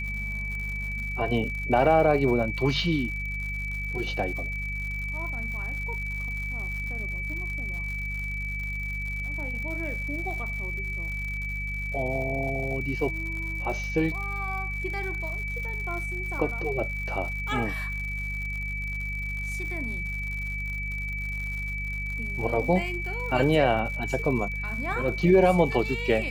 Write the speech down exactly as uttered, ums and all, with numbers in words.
아니 나라라기보단 도시 도시다 이거는. 아 나 이거 알 것 같아. 기다려봐 생각해봐. 야, 나 이거를 본 것 같아 어디서. 어 어디서 음... 봤을 아 기다려봐 기다려 나 진짜 알아. 것도 같아. 아! 응. 시드니. 뭐라고? 아니야. 아 잠깐만. 아니야? 내가 기회를 한 번 더 줄게.